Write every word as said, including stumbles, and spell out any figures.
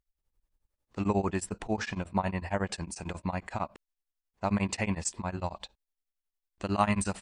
The Lord is the portion of mine inheritance and of my cup. Thou maintainest my lot. The lines are